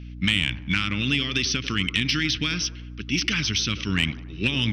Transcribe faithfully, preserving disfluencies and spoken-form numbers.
Man, not only are they suffering injuries, Wes, but these guys are suffering long